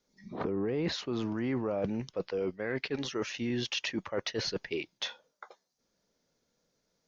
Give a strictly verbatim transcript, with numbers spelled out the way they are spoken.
The race was rerun but the Americans refused to participate.